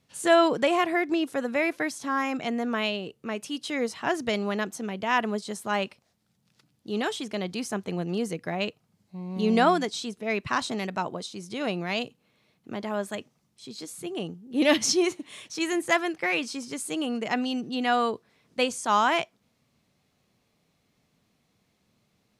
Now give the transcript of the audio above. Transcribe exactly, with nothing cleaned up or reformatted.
So they had heard me for the very first time, and then my, my teacher's husband went up to my dad and was just like, you know she's going to do something with music, right? Mm. You know that she's very passionate about what she's doing, right? And my dad was like, she's just singing. You know, she's she's in seventh grade. She's just singing. I mean, you know, they saw it.